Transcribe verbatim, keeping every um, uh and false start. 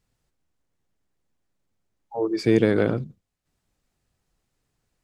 वो भी सही रहेगा यार।